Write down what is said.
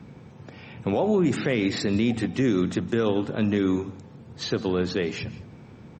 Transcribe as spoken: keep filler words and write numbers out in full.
And what will we face and need to do to build a new civilization?